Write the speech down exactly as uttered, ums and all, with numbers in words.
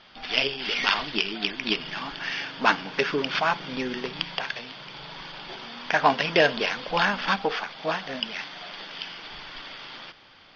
dây để bảo vệ giữ gìn nó bằng một cái phương pháp như lý tác ý. Các con thấy đơn giản quá, pháp của Phật quá đơn giản.